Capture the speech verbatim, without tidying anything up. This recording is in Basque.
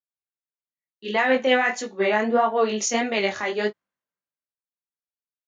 Hilabete batzuk beranduago hil zen bere jaiotza lekuan.